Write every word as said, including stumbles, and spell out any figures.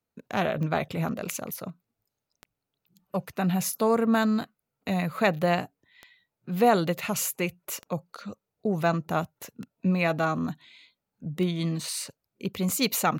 är en verklig händelse alltså. Och den här stormen eh, skedde väldigt hastigt och oväntat medan byns i princip samtliga